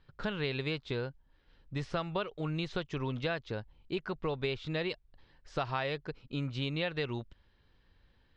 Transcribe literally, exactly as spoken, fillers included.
दक्खन रेलवे च दिसंबर उन्नी सौ चरुंजा च इक प्रोबेशनरी सहायक इंजीनियर दे रूप